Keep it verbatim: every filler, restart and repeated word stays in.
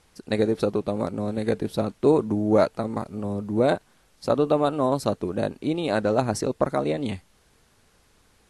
negatif satu tambah nol, negatif satu, dua tambah nol, dua, satu tambah nol, satu. Dan ini adalah hasil perkaliannya.